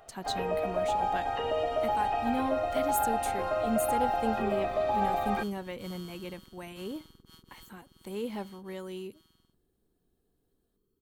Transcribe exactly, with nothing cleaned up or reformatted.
touching commercial, but I thought, you know, that is so true. Instead of thinking of, you know, thinking of it in a negative way, I thought they have really